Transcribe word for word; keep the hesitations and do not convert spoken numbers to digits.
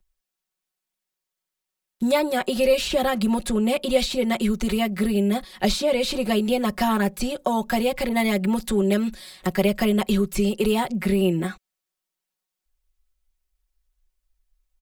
Nyanya igere cia rangi mutune iria cirĩ na ihuti rĩa green ciarĩ cirigainie na karati o karia karĩ na rangi mutune na karia karĩ na ihuti rĩa green.